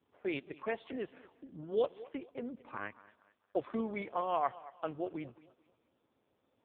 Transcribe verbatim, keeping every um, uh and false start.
faith. The question is, what's the impact of who we are and what we